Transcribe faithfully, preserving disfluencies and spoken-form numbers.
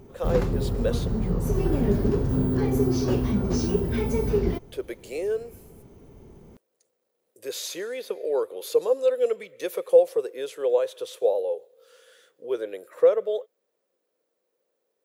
Kindest messenger. To begin this series of oracles, some of them that are going to be difficult for the Israelites to swallow, with an incredible